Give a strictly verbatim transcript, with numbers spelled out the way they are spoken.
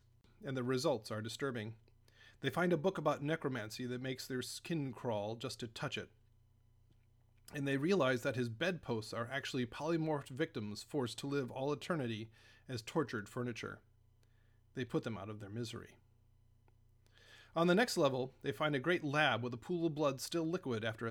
And the results are disturbing. They find a book about necromancy that makes their skin crawl just to touch it. And they realize that his bedposts are actually polymorphed victims forced to live all eternity as tortured furniture. They put them out of their misery. On the next level, they find a great lab with a pool of blood still liquid after